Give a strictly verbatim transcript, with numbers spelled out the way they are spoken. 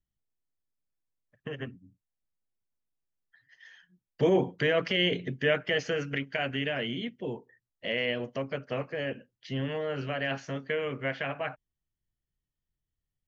Pô, pior que, pior que essas brincadeiras aí, pô, é, o toca-toca tinha umas variações que eu, que eu achava